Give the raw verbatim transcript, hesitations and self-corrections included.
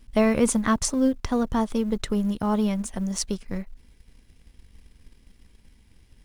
There is an absolute telepathy between the audience and the speaker.